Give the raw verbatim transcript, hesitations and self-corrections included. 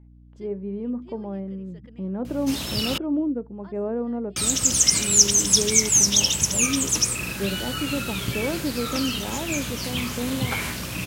que vivimos como en, en otro en otro mundo, como que ahora uno lo piensa y yo digo como, oye, ¿verdad que eso pasó? Que fue tan raro, que tan, tan